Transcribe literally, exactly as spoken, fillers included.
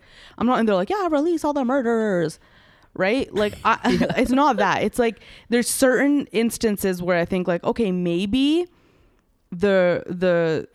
I'm not in there like, yeah, release all the murderers. Right? Like, I, yeah. It's not that. It's like there's certain instances where I think like, okay, maybe the the